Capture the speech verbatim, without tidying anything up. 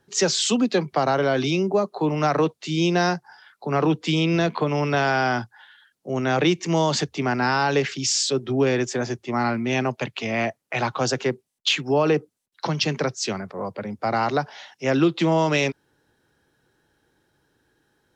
inizia subito a imparare la lingua con una routine, con una routine, con una, un ritmo settimanale fisso, due lezioni a settimana almeno, perché è la cosa che ci vuole concentrazione proprio per impararla, e all'ultimo momento